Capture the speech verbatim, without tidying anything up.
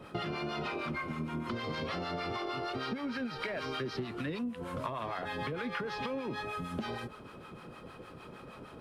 Susan's guests this evening are Billy Crystal,